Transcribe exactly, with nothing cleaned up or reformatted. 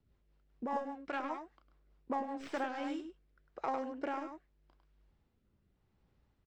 បងប្រុសបងស្រីប្អូនប្រុស